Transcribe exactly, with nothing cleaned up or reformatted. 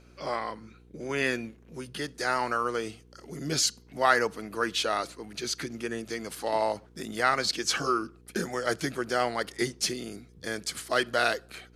Um, when we get down early, we miss wide open great shots, but we just couldn't get anything to fall. Then Giannis gets hurt, and we're, I think we're down like eighteen. And to fight back